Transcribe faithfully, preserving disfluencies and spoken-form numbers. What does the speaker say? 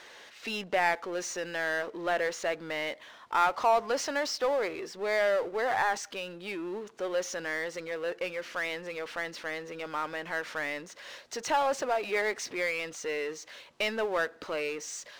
feedback listener letter segment uh, called Listener Stories, where we're asking you, the listeners, and your li- and your friends and your friends' friends and your mama and her friends, to tell us about your experiences in the workplace,